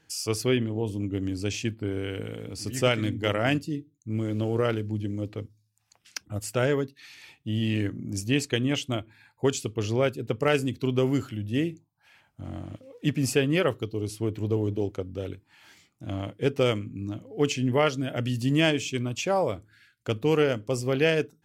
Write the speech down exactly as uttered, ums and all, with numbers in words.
со своими лозунгами защиты социальных гарантий. Мы на Урале будем это отстаивать. И здесь, конечно, хочется пожелать, это праздник трудовых людей и пенсионеров, которые свой трудовой долг отдали. Это очень важное объединяющее начало, которое позволяет